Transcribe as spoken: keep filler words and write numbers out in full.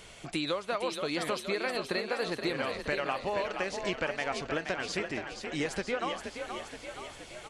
veintidós de agosto y estos cierran el treinta de septiembre. Pero, pero Laporte es hiper mega suplente en el City. Y este tío no.